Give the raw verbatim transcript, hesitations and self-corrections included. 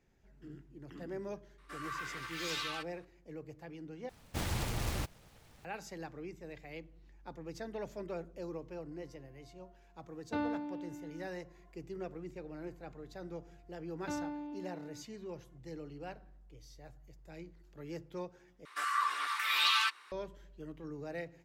Y, y nos tememos que en ese sentido lo que va a haber es lo que está viendo ya. Instalarse en la provincia de Jaén, aprovechando los fondos europeos Next Generation, aprovechando las potencialidades que tiene una provincia como la nuestra, aprovechando la biomasa y los residuos del olivar, que se hace, está ahí, proyectos eh, y en otros lugares.